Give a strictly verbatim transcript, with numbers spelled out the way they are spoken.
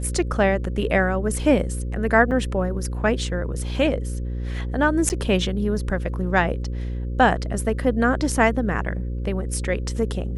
Fritz declared that the arrow was his, and the gardener's boy was quite sure it was his, and on this occasion he was perfectly right. But as they could not decide the matter, they went straight to the king.